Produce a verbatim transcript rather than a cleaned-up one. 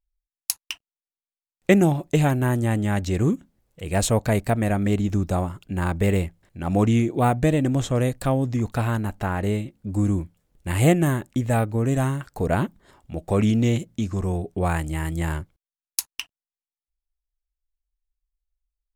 Ĩno ĩhana nyanya njerũ, ĩgacoka ĩkamera mĩri thutha na mbere. Na mũri wa mbere nĩ mũcore kaũthiũ kahana tarĩ nguru. Na hena ithangũ rĩrakũra mũkori-inĩ igũrũ wa nyanya.